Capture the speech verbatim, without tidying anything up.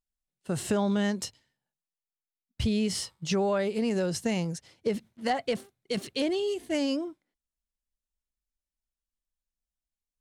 fulfillment, peace, joy, any of those things. If that, if, if anything